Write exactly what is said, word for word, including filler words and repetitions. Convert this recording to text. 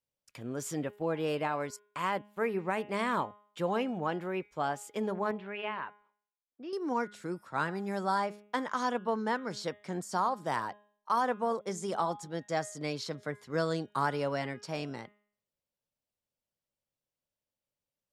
can listen to forty-eight hours ad-free right now. Join Wondery Plus in the Wondery app. Need more true crime in your life? An Audible membership can solve that. Audible is the ultimate destination for thrilling audio entertainment.